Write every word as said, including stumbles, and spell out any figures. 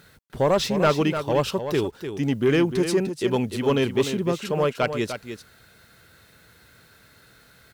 ফরাসি নাগরিক হওয়া সত্ত্বেও তিনি বেড়ে উঠেছেন এবং জীবনের বেশিরভাগ সময় কাটিয়েছেন